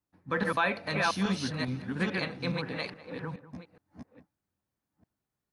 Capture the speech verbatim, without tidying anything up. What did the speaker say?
but a fight ensues between Ruvik and Imhotep.